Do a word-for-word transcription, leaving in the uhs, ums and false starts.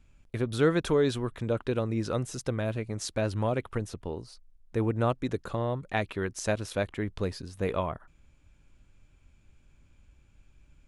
If observatories were conducted on these unsystematic and spasmodic principles, they would not be the calm, accurate, satisfactory places they are.